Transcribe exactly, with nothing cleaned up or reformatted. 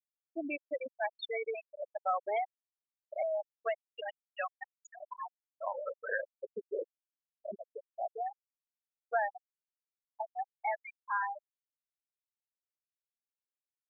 can be pretty frustrating in the moment and when you feel like you don't necessarily have control over the situation in the together. But I guess every time